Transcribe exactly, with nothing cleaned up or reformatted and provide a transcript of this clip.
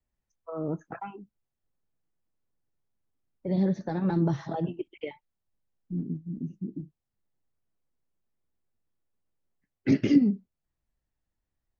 Eh, sekarang jadi harus sekarang nambah lagi gitu ya. Mm.